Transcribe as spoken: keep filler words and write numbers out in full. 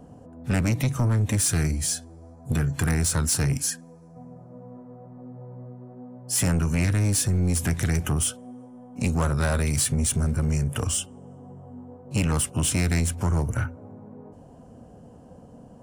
Levítico veintiséis, del tres al seis. Si anduviereis en mis decretos, y guardareis mis mandamientos, y los pusiereis por obra,